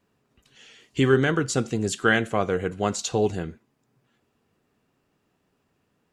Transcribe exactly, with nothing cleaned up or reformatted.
He remembered something his grandfather had once told him.